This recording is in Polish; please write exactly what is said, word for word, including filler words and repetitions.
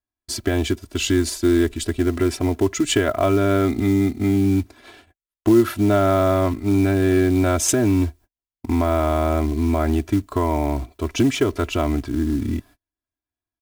Wysypianie się to też jest jakieś takie dobre samopoczucie, ale mm, wpływ na, na sen ma, ma nie tylko to, czym się otaczamy,